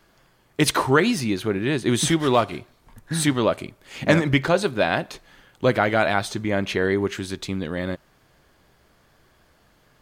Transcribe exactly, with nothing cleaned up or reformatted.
It's crazy is what it is. It was super lucky. Super lucky. And yeah. then because of that, like I got asked to be on Cherry, which was a team that ran it.